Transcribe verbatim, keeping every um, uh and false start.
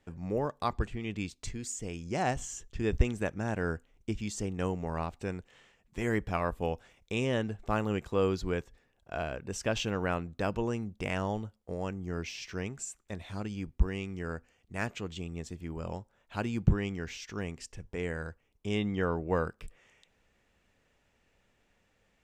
more opportunities to say yes to the things that matter if you say no more often. Very powerful. And finally, we close with a discussion around doubling down on your strengths and how do you bring your natural genius, if you will, how do you bring your strengths to bear in your work?